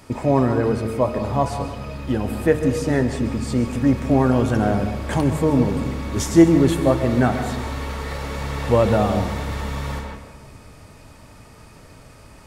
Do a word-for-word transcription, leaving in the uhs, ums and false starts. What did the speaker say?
corner there was a fucking hustle. You know, fifty cents, you could see three pornos and a kung fu movie. The city was fucking nuts. But, uh,